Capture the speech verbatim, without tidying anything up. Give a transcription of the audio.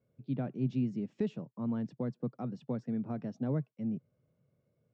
Bookie dot A G is the official online sportsbook of the Sports Gaming Podcast Network and the